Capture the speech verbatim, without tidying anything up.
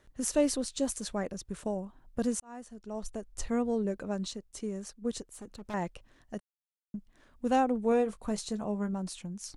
His face was just as white as before, but his eyes had lost that terrible look of unshed tears which had set her back, without a word of question or remonstrance.